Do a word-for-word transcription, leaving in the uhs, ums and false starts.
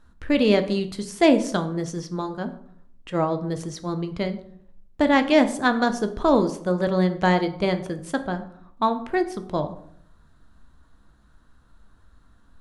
"Pretty of you to say so, Missus Munger," drawled Missus Wilmington, "but I guess I must oppose the little invited dance and supper on principle."